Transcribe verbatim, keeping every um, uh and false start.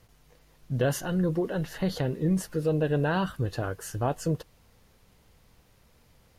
Das Angebot an Fächern, insbesondere nachmittags, war zum